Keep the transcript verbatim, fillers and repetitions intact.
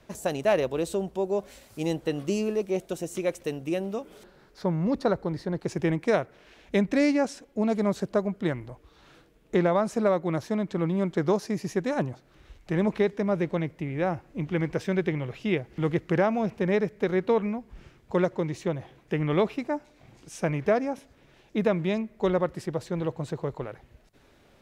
sanitaria, por eso es un poco inentendible que esto se siga extendiendo. Son muchas las condiciones que se tienen que dar, entre ellas una que no se está cumpliendo, el avance en la vacunación entre los niños entre doce y diecisiete años. Tenemos que ver temas de conectividad, implementación de tecnología. Lo que esperamos es tener este retorno con las condiciones tecnológicas, sanitarias y también con la participación de los consejos escolares.